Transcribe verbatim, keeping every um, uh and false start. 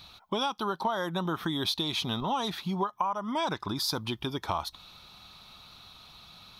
Without the required number for your station in life, you were automatically subject to the cost.